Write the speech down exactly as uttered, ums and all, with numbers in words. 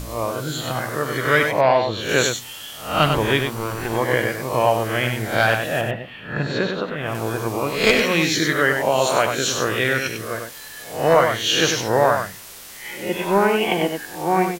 Uh, this is uh, the Great Falls is just unbelievable if you look at it with all the rain we've had, and consistently unbelievable. Occasionally you see the Great Falls like this for a day or two, but boy, it's just roaring. It's roaring, and it's roaring